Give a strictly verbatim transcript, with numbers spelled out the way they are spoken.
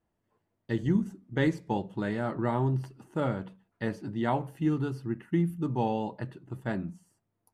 A youth baseball player rounds third as the outfielders retrieve the ball at the fence.